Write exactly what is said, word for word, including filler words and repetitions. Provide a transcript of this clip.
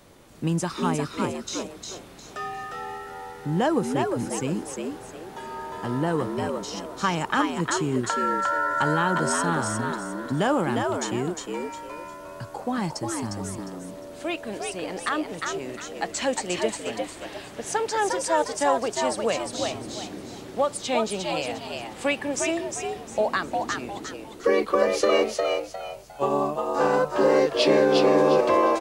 means a higher pitch. Lower frequency, a lower pitch. Higher amplitude, a louder sound. Lower amplitude, a quieter sound. Frequency and amplitude are totally different, but sometimes it's hard to tell which is which. What's changing here? Frequency or amplitude? Frequency or amplitude.